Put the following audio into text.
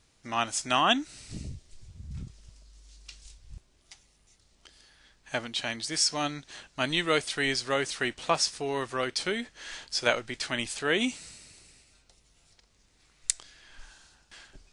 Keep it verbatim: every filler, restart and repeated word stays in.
minus nine. Haven't changed this one. My new row three is row three plus four of row two, so that would be twenty-three.